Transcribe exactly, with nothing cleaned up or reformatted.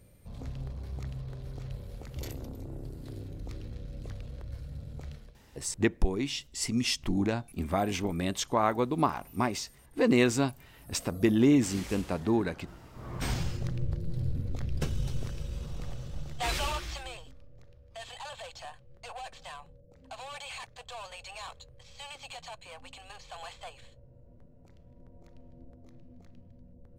Depois se mistura em vários momentos com a água do mar. Mas Veneza, esta beleza encantadora que